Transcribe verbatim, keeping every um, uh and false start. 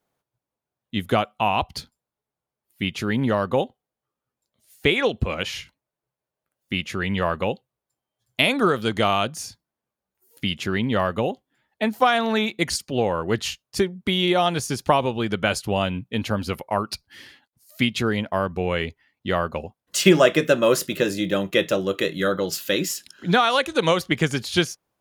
You've got Opt, featuring Yargle. Fatal Push, featuring Yargle. Anger of the Gods, featuring Yargle. And finally, Explore, which, to be honest, is probably the best one in terms of art, featuring our boy Yargle. Do you like it the most because you don't get to look at Yargle's face? No, I like it the most because it's just